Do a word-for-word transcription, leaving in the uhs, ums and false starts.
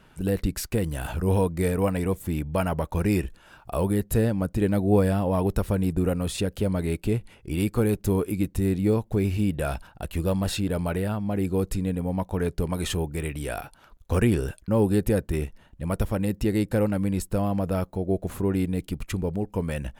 Athletics Kenya ruhonge rwa Nairobi Barnaba Korir augite matire na guoya wa gutabania ithurano cia kiama giki iria ikoretwo igitirio kwa ihinda, akiuga macira maria mari igoti-ini nimo makoretwo magicungereria. Korir no ugite ati ni matabanetie giikaro na minister wa mathako guku bururi-ini Kipchumba Murkomen